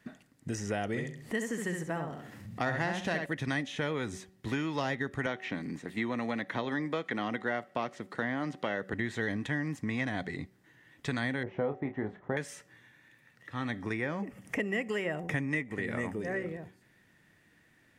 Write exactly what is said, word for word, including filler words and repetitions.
This is Abby. This is Isabella. Our hashtag for tonight's show is Blue Liger Productions. If you want to win a coloring book, an autographed box of crayons by our producer interns, me and Abby. Tonight our show features Chris Coniglio. Coniglio. Coniglio. Coniglio. There you go.